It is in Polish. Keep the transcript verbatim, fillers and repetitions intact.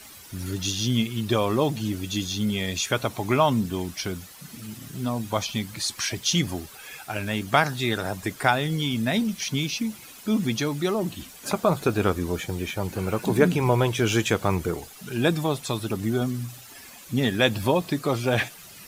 w dziedzinie ideologii, w dziedzinie światopoglądu, czy no właśnie sprzeciwu, ale najbardziej radykalnie i najliczniejszy był Wydział Biologii. Co pan wtedy robił w osiemdziesiątym roku? W jakim momencie życia pan był? Ledwo co zrobiłem, nie ledwo, tylko że